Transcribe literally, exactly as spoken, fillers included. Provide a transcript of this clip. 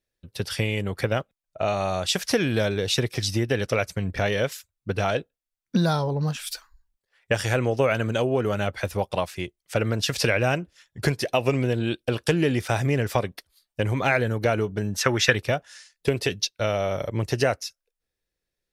التدخين وكذا. آه شفت الشركة الجديدة اللي طلعت من بي آي إف بدائل؟ لا والله ما شفتها يا أخي. هالموضوع أنا من أول وأنا أبحث وأقرأ فيه، فلما شفت الإعلان كنت أظن من القلة اللي فاهمين الفرق، لأنهم أعلنوا قالوا بنسوي شركة تنتج آه منتجات